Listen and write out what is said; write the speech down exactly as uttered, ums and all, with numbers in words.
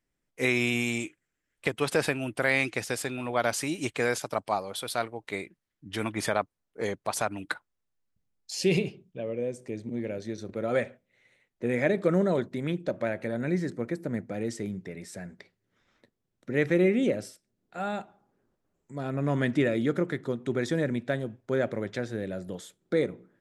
Y que tú estés en un tren, que estés en un lugar así y quedes atrapado. Eso es algo que yo no quisiera eh, pasar nunca. Sí, la verdad es que es muy gracioso, pero a ver, te dejaré con una ultimita para que la analices porque esta me parece interesante. ¿Preferirías a... Ah, no, no, mentira, yo creo que con tu versión ermitaño puede aprovecharse de las dos, pero